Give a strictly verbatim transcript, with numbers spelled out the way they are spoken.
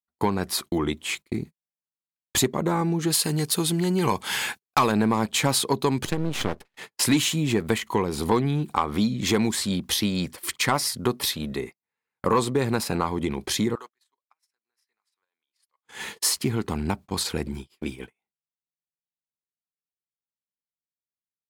konec uličky. Připadá mu, že se něco změnilo, ale nemá čas o tom přemýšlet. Slyší, že ve škole zvoní a ví, že musí přijít včas do třídy. Rozběhne se na hodinu přírodopisu a stihl to na poslední chvíli.